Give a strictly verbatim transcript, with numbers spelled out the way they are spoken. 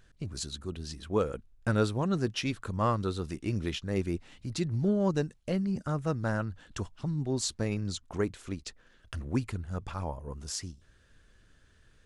He was as good as his word, and as one of the chief commanders of the English navy, he did more than any other man to humble Spain's great fleet and weaken her power on the sea.